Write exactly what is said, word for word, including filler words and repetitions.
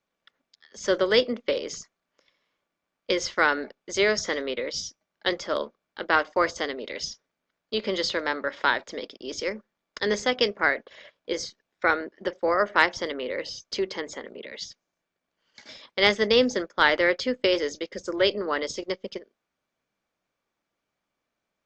So the latent phase is from zero centimeters until about four centimeters. You can just remember five to make it easier. And the second part is from the four or five centimeters to ten centimeters. And as the names imply, there are two phases because the latent one is significant